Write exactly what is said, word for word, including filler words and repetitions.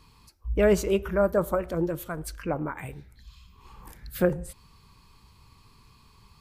Ja, ist eh klar, da fällt dann der Franz Klammer ein. Fünf.